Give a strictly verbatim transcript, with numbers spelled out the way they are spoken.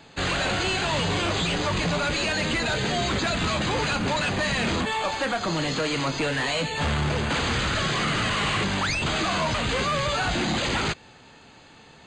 Siento que todavía le quedan muchas locuras por hacer. Observa cómo le doy emoción a esto.